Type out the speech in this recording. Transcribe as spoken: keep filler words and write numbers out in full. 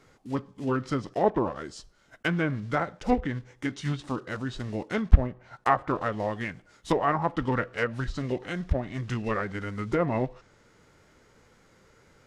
with where it says authorize. And then that token gets used for every single endpoint after I log in. So I don't have to go to every single endpoint and do what I did in the demo.